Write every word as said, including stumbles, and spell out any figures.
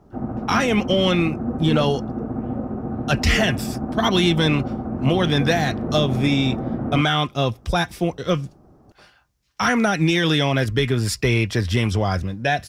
I am on, you know, a tenth, probably even more than that, of the amount of platform of I'm not nearly on as big of a stage as James Wiseman. That's